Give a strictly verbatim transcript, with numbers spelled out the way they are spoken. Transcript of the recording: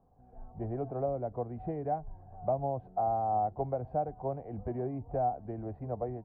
Desde el otro lado de la cordillera vamos a conversar con el periodista del vecino país de